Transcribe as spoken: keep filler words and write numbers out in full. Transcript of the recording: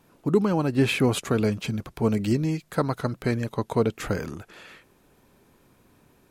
Huduma ya wanajeshi wa Australia nchini Papua New Guinea kama kampeni ya Kokoda Trail